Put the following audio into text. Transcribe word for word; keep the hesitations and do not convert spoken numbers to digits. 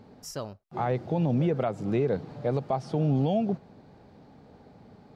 A economia brasileira, ela passou um longo